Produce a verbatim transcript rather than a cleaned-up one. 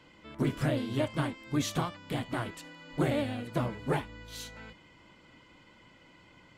We pray at night, we stalk at night. We're the Rats.